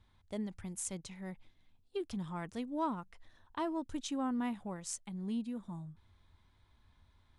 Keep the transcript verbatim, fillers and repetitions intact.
Then the Prince said to her, "You can hardly walk. I will put you on my horse and lead you home."